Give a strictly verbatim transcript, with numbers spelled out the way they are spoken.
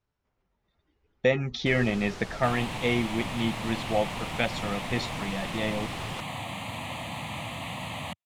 Ben Kiernan is the current A. Whitney Griswold Professor of History at Yale.